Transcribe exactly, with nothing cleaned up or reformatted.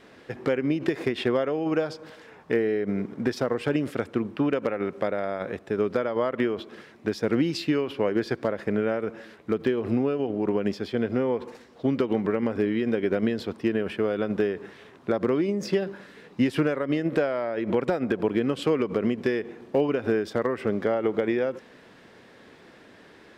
Les permite llevar obras, eh, desarrollar infraestructura para, para este, dotar a barrios de servicios o a veces para generar loteos nuevos, urbanizaciones nuevas, junto con programas de vivienda que también sostiene o lleva adelante la provincia. Y es una herramienta importante porque no solo permite obras de desarrollo en cada localidad,